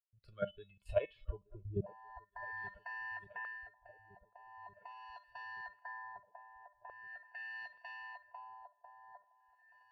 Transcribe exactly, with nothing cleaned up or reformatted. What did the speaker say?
zum Beispiel die Zeit strukturiert.